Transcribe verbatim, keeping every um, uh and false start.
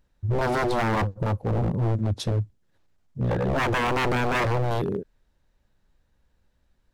Buna cevap bak onun için. Ya da ona böyle hani